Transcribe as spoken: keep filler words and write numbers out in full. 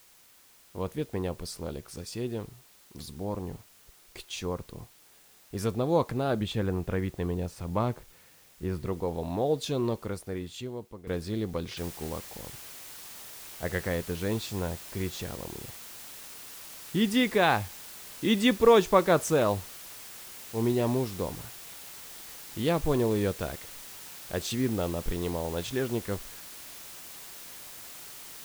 В ответ меня послали к соседям, в сборню, к черту. Из одного окна обещали натравить на меня собак, из другого молча, но красноречиво погрозили большим кулаком. А какая-то женщина кричала мне: «Иди-ка! Иди прочь, пока цел! У меня муж дома». Я понял ее так. Очевидно, она принимала ночлежников